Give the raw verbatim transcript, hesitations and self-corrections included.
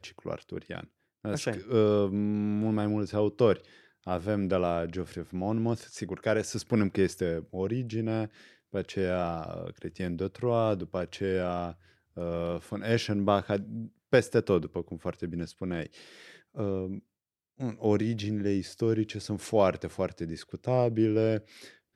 ciclu arturian. Așa uh, mult mai mulți autori. Avem de la Geoffrey of Monmouth, sigur, care să spunem că este Origine, după aceea Chrétien de Troyes, după aceea uh, von Eschenbach, peste tot, după cum foarte bine spuneai. Uh, originile istorice sunt foarte, foarte discutabile.